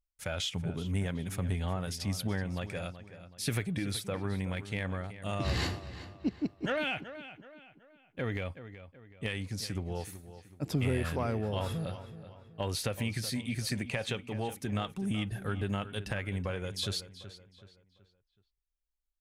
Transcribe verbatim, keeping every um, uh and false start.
fashionable than me. I mean, if I'm being honest, he's wearing like a, see if I can do this without ruining my camera. Um, there we go. Yeah, you can see the wolf. That's a very fly wolf. All the, all the stuff. And you can see, you can see the ketchup. The wolf did not bleed or did not attack anybody. That's just